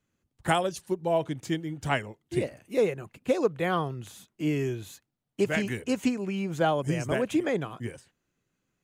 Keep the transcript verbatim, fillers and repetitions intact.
college football contending title team. Yeah, yeah, yeah. No, Caleb Downs is if that he good. if he leaves Alabama, which he may not. Yes.